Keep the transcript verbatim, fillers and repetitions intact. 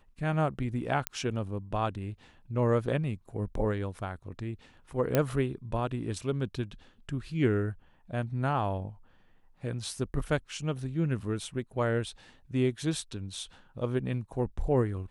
cannot be the action of a body, nor of any corporeal faculty, for every body is limited to here and now. Hence the perfection of the universe requires the existence of an incorporeal